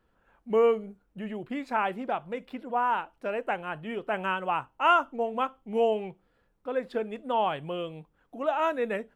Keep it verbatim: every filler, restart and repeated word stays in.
มึงอยู่ๆพี่ชายที่แบบไม่คิดว่าจะได้แต่งงานอยู่ๆแต่งงานว่ะอ่ะงงมะงงก็เลยเชิญนิดหน่อยมึงกูเลยอ่ะไหน